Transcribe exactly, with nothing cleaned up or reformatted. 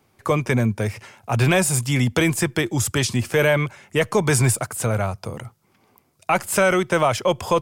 kontinentech a dnes sdílí principy úspěšných firem jako business akcelerátor. Akcelerujte váš obchod